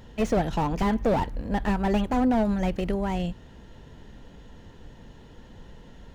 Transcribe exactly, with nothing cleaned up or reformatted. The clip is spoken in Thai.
ในส่วนของการตรวจมะเร็งเต้านมอะไรไปด้วย